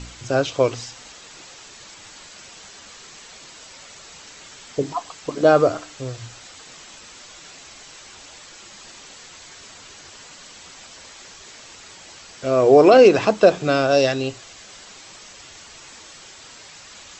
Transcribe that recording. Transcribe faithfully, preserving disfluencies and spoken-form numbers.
متنساهاش خالص. في المواقف كلها بقى. مم. اه والله حتى احنا يعني